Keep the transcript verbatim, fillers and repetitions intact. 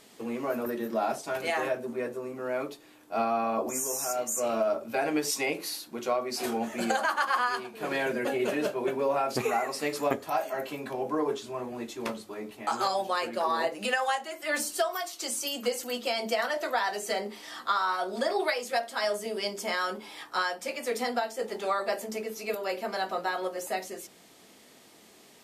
the lemur. I know they did last time yeah. that they had the, we had the lemur out. Uh, we will have uh, venomous snakes, which obviously won't be, be coming out of their cages, but we will have some rattlesnakes. We'll have Tut, our king cobra, which is one of only two on display in Canada. Oh my God! Cool. You know what? There's so much to see this weekend down at the Radisson. Uh, Little Ray's Reptile Zoo in town. Uh, tickets are ten bucks at the door. I've got some tickets to give away coming up on Battle of the Sexes.